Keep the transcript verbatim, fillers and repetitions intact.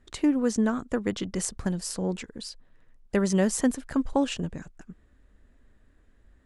Fortitude was not the rigid discipline of soldiers. There was no sense of compulsion about them.